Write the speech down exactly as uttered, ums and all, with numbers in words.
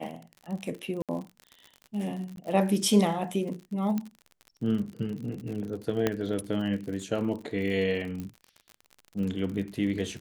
anche più eh, ravvicinati, no? Mm, mm, mm, esattamente, esattamente. Diciamo che mm, gli obiettivi che ci